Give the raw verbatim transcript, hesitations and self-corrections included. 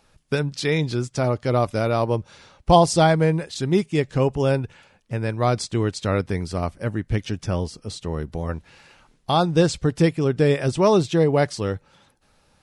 Them Changes title cut off that album. Paul Simon, Shemekia Copeland, and then Rod Stewart started things off. Every Picture Tells a Story, born on this particular day, as well as Jerry Wexler.